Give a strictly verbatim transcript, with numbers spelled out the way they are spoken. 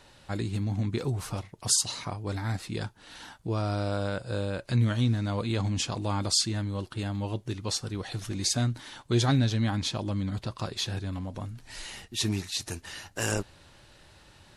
عليهم وهم بأوفر الصحة والعافية، وأن يعيننا وإياهم إن شاء الله على الصيام والقيام وغض البصر وحفظ اللسان، ويجعلنا جميعا إن شاء الله من عتقاء شهر رمضان. جميل جدا. أه